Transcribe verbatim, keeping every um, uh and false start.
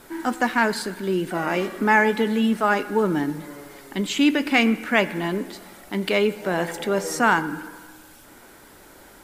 of the house of Levi married a Levite woman, and she became pregnant and gave birth to a son.